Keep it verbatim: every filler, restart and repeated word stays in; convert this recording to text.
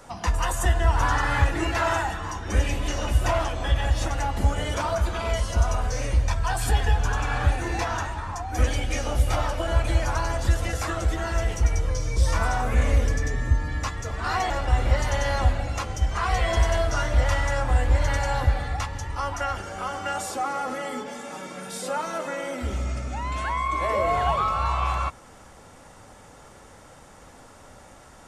I said no, I do not really give a fuck, man. That truck, I put it on tonight. I said no, I do not really give a fuck. When I get high, I just get still tonight. Sorry, I am, I am, I am, I am, I am. I'm not, I'm not sorry, I'm not sorry. Hey.